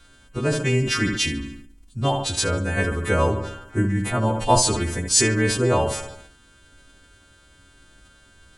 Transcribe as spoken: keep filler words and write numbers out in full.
But let me entreat you not to turn the head of a girl whom you cannot possibly think seriously of.